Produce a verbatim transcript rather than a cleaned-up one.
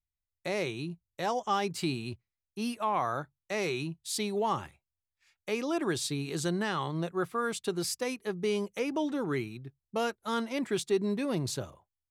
A L I T E R A C Y. Alliteracy is a noun that refers to the state of being able to read but uninterested in doing so.